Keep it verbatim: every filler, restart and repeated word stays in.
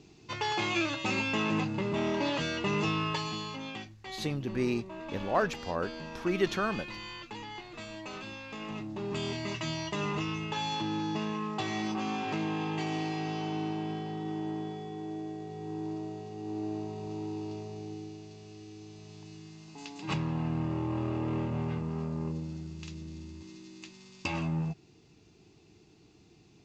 seem to be, in large part, predetermined.